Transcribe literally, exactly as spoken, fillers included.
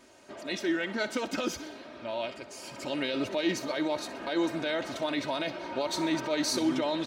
It's nice wee ring to it, so it does. No, it's, it's unreal. There's boys, I watched, I wasn't there till twenty twenty, watching these boys, Soul Johns,